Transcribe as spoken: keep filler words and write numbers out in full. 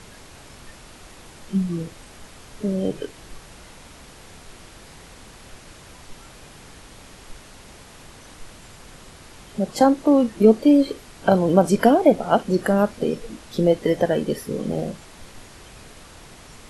うん。えーと、まあ、ちゃんと予定、あの、まあ、時間あれば、時間あって決めてたらいいですよね。